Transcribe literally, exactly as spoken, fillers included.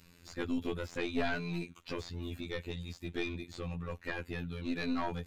scaduto da sei anni, ciò significa che gli stipendi sono bloccati al duemilanove.